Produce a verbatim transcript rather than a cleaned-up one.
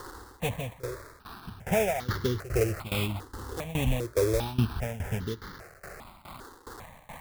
Payouts basically say, when you make a long-term prediction